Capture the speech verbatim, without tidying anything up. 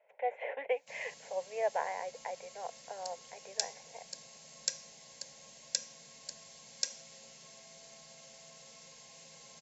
specific for me, but I, I, I did not um I did not accept.